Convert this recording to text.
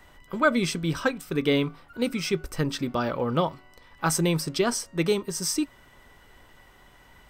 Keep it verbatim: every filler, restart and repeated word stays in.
and whether you should be hyped for the game and if you should potentially buy it or not. As the name suggests, the game is a sequel